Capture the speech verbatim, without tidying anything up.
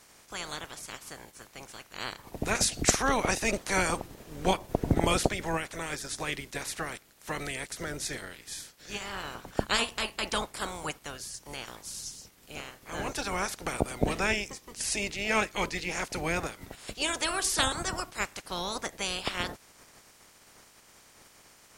play a lot of assassins and things like that. That's true. I think uh, what most people recognize is Lady Deathstrike from the X-Men series. Yeah. I, I, I don't come with those nails. Yeah. I um, wanted to ask about them. Were they C G I, or did you have to wear them? You know, there were some that were practical, that they had